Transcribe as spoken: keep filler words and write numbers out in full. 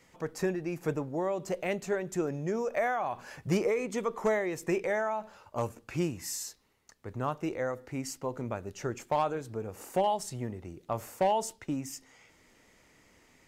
Opportunity for the world to enter into a new era, the age of Aquarius, the era of peace. But not the era of peace spoken by the church fathers, but of false unity, of false peace.